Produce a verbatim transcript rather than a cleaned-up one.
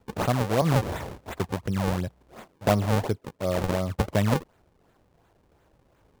Самое главное, чтобы вы понимали, банжмаркет в ткани